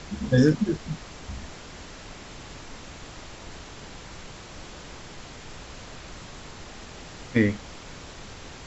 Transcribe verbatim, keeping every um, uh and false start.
Mas eu- Sì.